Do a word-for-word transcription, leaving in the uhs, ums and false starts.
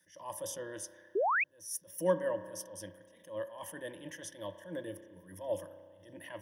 British officers. This, the four-barrel pistols in particular offered an interesting alternative to a revolver. They didn't have